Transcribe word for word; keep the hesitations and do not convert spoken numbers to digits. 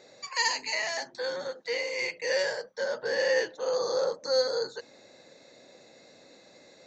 I got to dig at the base of the sea.